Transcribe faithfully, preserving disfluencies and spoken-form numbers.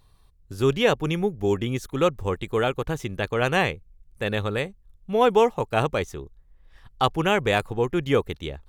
যদি আপুনি মোক বৰ্ডিং স্কুলত ভৰ্তি কৰাৰ কথা চিন্তা কৰা নাই তেনেহ'লে মই বৰ সকাহ পাইছোঁ। আপোনাৰ বেয়া খবৰটো দিয়ক এতিয়া।